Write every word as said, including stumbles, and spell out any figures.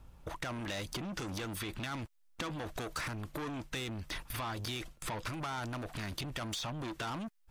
một trăm lẻ chín thường dân Việt Nam trong một cuộc hành quân tìm và diệt vào tháng ba năm một nghìn chín trăm sáu mươi tám